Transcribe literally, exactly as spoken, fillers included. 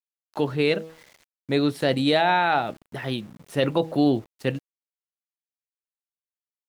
escoger, me gustaría ay, ser Goku, ser